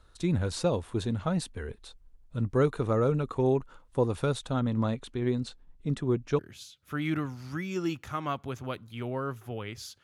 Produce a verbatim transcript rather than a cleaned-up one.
Jean herself was in high spirits, and broke of her own accord, for the first time in my experience, into a joke. For you to really come up with what your voice